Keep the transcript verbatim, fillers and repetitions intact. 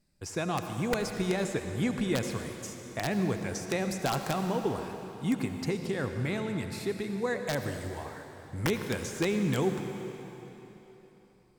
Percent off U S P S and U P S rates. And with the Stamps dot com mobile app, you can take care of mailing and shipping wherever you are. Make the same nope